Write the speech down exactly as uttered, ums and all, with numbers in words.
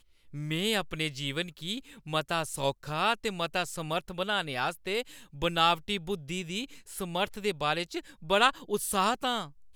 में अपने जीवन गी मता सौखा ते मता समर्थ बनाने आस्तै बनावटी बुद्धी दी समर्थ दे बारे च बड़ा उत्साहत आं।